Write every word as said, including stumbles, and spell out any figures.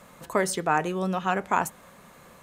Of course, your body will know how to process